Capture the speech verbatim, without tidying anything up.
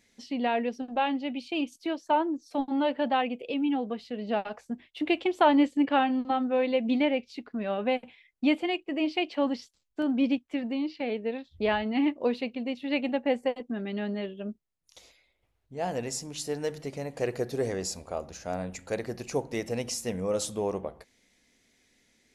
ilerliyorsun. Bence bir şey istiyorsan sonuna kadar git, emin ol başaracaksın. Çünkü kimse annesinin karnından böyle bilerek çıkmıyor ve yetenek dediğin şey çalıştığın, biriktirdiğin şeydir. Yani o şekilde hiçbir şekilde pes etmemeni öneririm. Yani resim işlerinde bir tek hani karikatüre hevesim kaldı şu an. Hani çünkü karikatür çok da yetenek istemiyor. Orası doğru bak.